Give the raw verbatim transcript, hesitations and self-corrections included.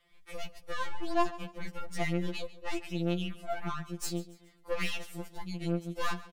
Rispettabile e proteggendo dai crimini informatici, come il furto di identità,